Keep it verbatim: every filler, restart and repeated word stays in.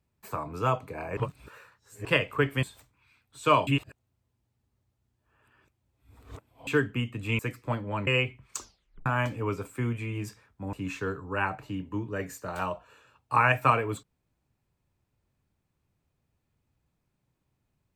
Thumbs up, guys. Okay, quick finish. So, t-shirt beat the jeans six point one K. Time it was a Fuji's t-shirt, wrap tee, bootleg style. I thought it was